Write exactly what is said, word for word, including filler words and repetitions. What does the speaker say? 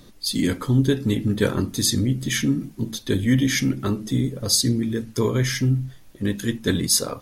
Sie erkundet neben der antisemitischen und der jüdischen anti-assimilatorischen eine dritte Lesart.